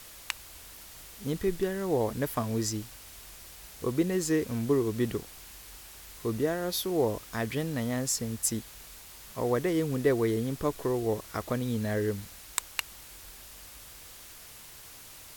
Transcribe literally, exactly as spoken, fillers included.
Nipa biara wo ne fanwozi. Obi neze mburu obi do. Obiara so wo adwen na yansenti. Owode yehu de wo ye nyimpa koro wo akwane nyinarem.